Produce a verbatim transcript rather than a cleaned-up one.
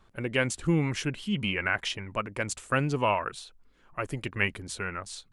And against whom should he be in action but against friends of ours? I think it may concern us.